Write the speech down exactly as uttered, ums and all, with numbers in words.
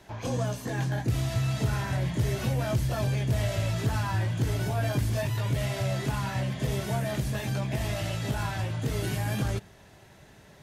Who else got a like you? Who else throw it back like you? What else make them act like you? What else make them act like you? Yeah, I know.